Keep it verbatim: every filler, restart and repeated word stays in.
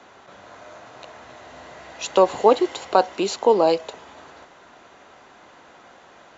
что входит в подписку лайт